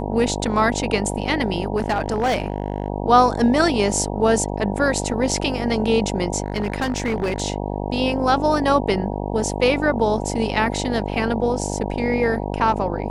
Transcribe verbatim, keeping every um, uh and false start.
wished to march against the enemy without delay, while Emilius was adverse to risking an engagement in a country which, being level and open, was favorable to the action of Hannibal's superior cavalry.